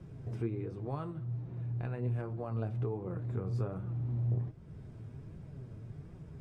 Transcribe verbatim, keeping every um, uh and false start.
Three is one, and then you have one left over because uh,